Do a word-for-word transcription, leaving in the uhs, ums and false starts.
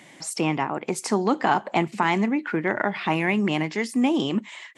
standout is to look up and find the recruiter or hiring manager's name